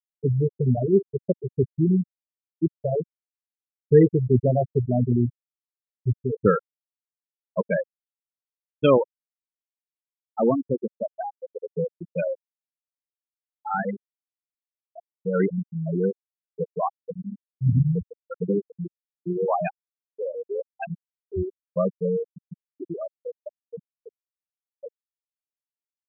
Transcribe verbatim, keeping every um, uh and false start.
existing life, except for fifteen, each side, created the galactic library. Sure. Okay. So, I want to take a step back a little bit because I am very unfamiliar with blockchain, mm-hmm. with the derivatives, and who I am. So, I'm to buzzwords, to the other